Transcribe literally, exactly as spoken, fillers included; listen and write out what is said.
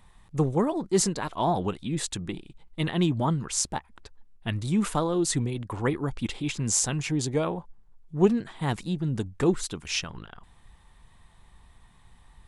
The world isn't at all what it used to be, in any one respect, and you fellows who made great reputations centuries ago wouldn't have even the ghost of a show now.